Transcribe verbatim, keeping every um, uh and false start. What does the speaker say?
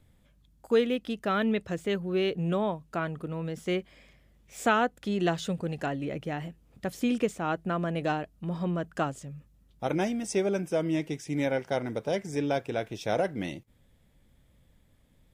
कोयले की कान में फंसे हुए नौ कानकुनों में से सात की लाशों को निकाल लिया गया है। तफसील के साथ नामा निगार मोहम्मद कासिम। अरनाई में सिविल इंतजामिया के एक सीनियर एहलकार ने बताया कि जिला किला के शारग में